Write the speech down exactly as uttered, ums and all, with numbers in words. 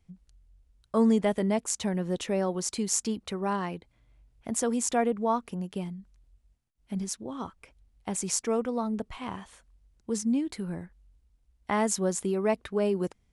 Only that the next turn of the trail was too steep to ride, and so he started walking again. And his walk, as he strode along the path, was new to her, as was the erect way with